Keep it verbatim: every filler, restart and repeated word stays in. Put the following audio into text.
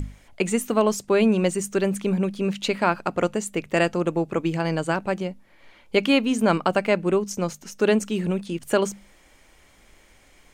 Existovalo spojení mezi studentským hnutím v Čechách a protesty, které tou dobou probíhaly na západě? Jaký je význam a také budoucnost studentských hnutí v celos